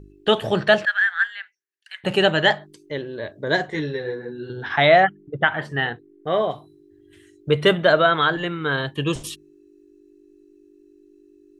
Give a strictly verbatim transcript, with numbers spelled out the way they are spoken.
تدخل تالتة بقى يا معلم. انت كده بدأت ال... بدأت ال- الحياة بتاع أسنان. اه. بتبدأ بقى يا معلم آه، تدوس.